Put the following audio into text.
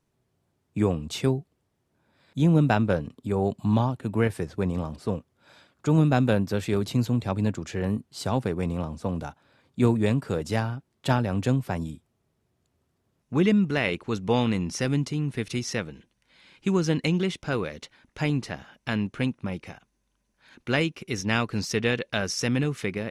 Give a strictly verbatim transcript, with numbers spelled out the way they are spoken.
咏秋，英文版本由 Mark Griffith 为您朗诵，中文版本则是由轻松调频的主持人小斐为您朗诵的，由袁可嘉、查良铮翻译。William Blake was born in seventeen fifty-seven. He was an English poet, painter, and printmaker. Blake is now considered a seminal figure